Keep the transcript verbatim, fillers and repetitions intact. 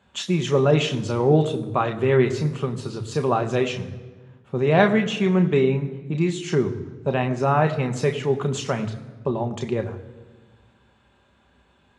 These relations are altered by various influences of civilization. For the average human being, it is true that anxiety and sexual constraint belong together.